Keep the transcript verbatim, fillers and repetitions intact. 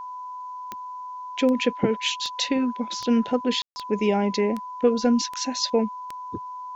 George approached two Boston publishers with the idea, but was unsuccessful.